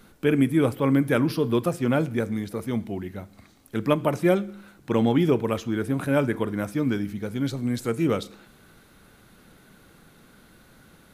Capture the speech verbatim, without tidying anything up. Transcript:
permitido actualmente al uso dotacional de Administración Pública. El plan parcial, promovido por la Subdirección General de Coordinación de Edificaciones Administrativas